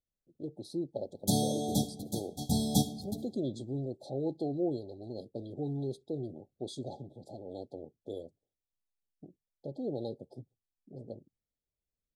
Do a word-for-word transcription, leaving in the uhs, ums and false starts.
よくスーパーとかも言われてるんですけど、その時に自分が買おうと思うようなものがやっぱり日本の人にも欲しがるのだろうなと思って、例えばなんか、なんか、